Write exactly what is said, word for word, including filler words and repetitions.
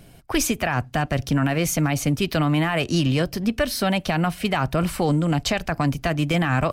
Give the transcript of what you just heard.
Qui si tratta, per chi non avesse mai sentito nominare Elliott, di persone che hanno affidato al fondo una certa quantità di denaro